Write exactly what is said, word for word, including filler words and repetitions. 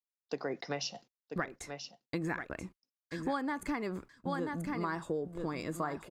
the Great Commission. The Great right. Commission. Exactly. Right. Exactly. Well, and that's kind of well, the, and that's kind my of my whole point is like